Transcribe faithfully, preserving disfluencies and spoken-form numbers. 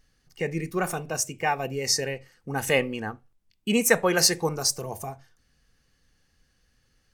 che addirittura fantasticava di essere una femmina. Inizia poi la seconda strofa.